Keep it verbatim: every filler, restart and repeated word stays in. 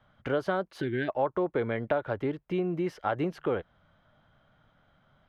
सिट्रसांत सगळ्या ऑटो पेमेंटां खातीर तीन दीस आदींच कऴय.